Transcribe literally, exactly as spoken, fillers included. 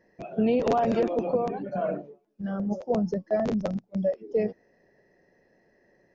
ni uwanjye kuko namukunze kandi nzamukunda iteka